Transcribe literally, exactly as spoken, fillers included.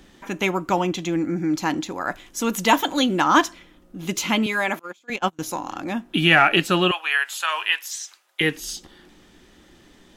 that they were going to do an Mm-hmm ten tour. So it's definitely not the ten year anniversary of the song. Yeah, it's a little weird. So it's, it's,